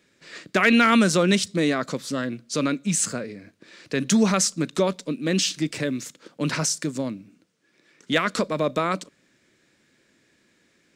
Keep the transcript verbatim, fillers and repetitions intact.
Dein Name soll nicht mehr Jakob sein, sondern Israel. Denn du hast mit Gott und Menschen gekämpft und hast gewonnen. Jakob aber bat